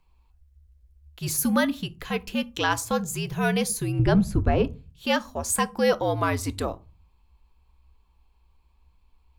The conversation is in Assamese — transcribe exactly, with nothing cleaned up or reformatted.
কিছুমান শিক্ষাৰ্থীয়ে ক্লাছত যি ধৰণে চুইংগাম চোবায় সেয়া সঁচাকৈয়ে অমাৰ্জিত।